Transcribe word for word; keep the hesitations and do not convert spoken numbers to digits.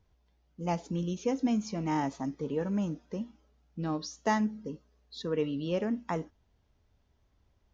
Las milicias mencionadas anteriormente, no obstante, sobrevivieron al